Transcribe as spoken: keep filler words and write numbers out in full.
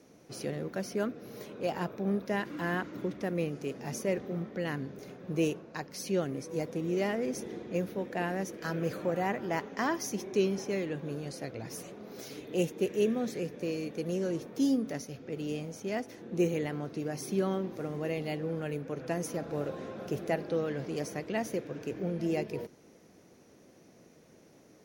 Educación eh, apunta a justamente hacer un plan de acciones y actividades enfocadas a mejorar la asistencia de los niños a clase. Este, hemos este, tenido distintas experiencias, desde la motivación, promover en el alumno la importancia por que estar todos los días a clase, porque un día que